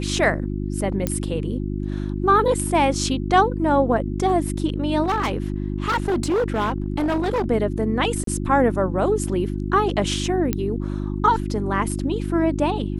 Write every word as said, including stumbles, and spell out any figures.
"Sure," said Miss Katy. "Mama says she don't know what does keep me alive. Half a dewdrop and a little bit of the nicest part of a rose leaf, I assure you, often last me for a day."